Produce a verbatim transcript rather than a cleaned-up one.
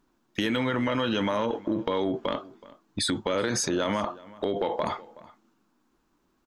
Tiene un hermano llamado Upa Upa y su padre se llama Opapa.